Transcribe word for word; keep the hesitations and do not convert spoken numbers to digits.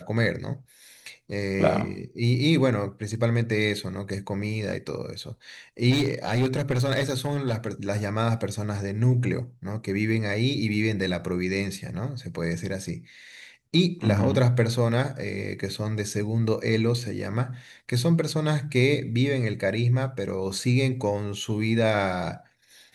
comer, ¿no? Claro. Eh, y, y bueno, principalmente eso, ¿no? Que es comida y todo eso. Y hay otras personas, esas son las, per- las llamadas personas de núcleo, ¿no? Que viven ahí y viven de la providencia, ¿no? Se puede decir así. Y las Ujú. otras personas eh, que son de segundo elo se llama, que son personas que viven el carisma, pero siguen con su vida